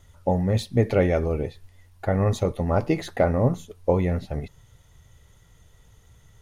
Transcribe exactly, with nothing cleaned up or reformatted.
o més metralladores, canons automàtics, canons o llançamíssils.